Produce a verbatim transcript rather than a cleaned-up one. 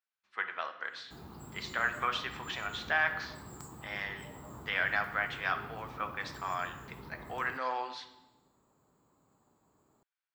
for developers. They started mostly focusing on stacks, and they are now branching out more focused on things like ordinals,